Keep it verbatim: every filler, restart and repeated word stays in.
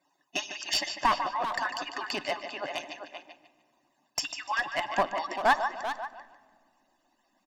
English Pak kaki Bukit M Q A T one Airport Boulevard